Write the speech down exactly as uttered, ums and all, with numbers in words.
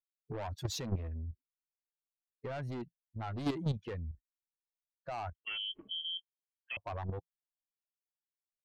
哇出圣言，今日那你的意见，甲别人无。